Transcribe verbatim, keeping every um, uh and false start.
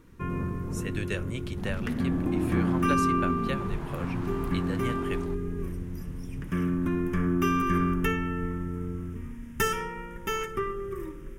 Ces deux derniers quittèrent l'équipe et furent remplacés par Pierre Desproges et Daniel Prévost.